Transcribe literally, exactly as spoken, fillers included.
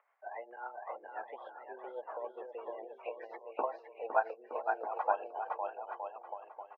einer, einer Richtlinie vorgesehenen Ex-Post-Evaluierung voll, voll, voll, voll, voll.